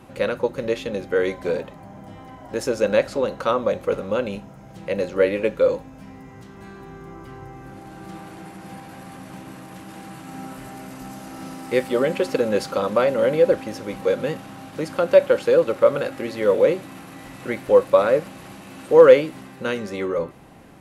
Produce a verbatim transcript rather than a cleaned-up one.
Mechanical condition is very good. This is an excellent combine for the money and is ready to go. If you're interested in this combine or any other piece of equipment, please contact our sales department at three oh eight, three four five, four eight nine zero.